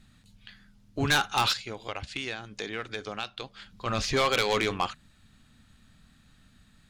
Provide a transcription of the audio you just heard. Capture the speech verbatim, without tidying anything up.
Una hagiografía anterior de Donato conoció a Gregorio Magno.